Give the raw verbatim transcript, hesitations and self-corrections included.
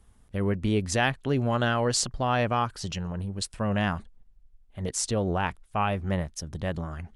There would be exactly one hour's supply of oxygen when he was thrown out, and it still lacked five minutes of the deadline.